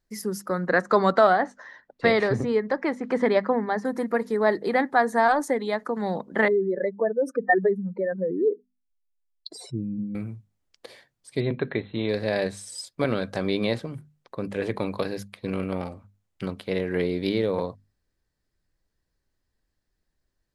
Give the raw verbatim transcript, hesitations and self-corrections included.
y sus contras, como todas, Sí. pero siento que sí que sería como más útil porque igual ir al pasado sería como revivir recuerdos que tal vez no quieras revivir. Sí. Es que siento que sí, o sea, es, bueno, también eso, encontrarse con cosas que uno no, no quiere revivir o